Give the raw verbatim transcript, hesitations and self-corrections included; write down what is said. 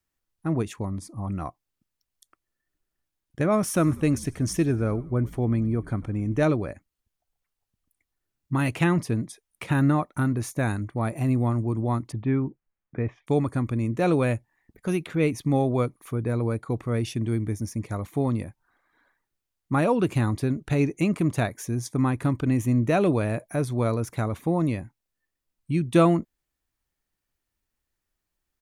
and which ones are not. There are some things to consider though when forming your company in Delaware. My accountant cannot understand why anyone would want to do this, form a company in Delaware, because it creates more work for a Delaware corporation doing business in California. My old accountant paid income taxes for my companies in Delaware as well as California. You don't